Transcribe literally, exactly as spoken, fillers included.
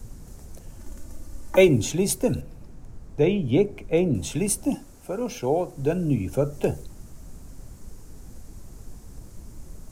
Ensligste. De gikk ensligste for å se den nyfødte.